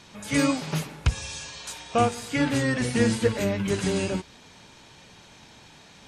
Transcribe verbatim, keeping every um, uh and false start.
You fuck your little sister and your little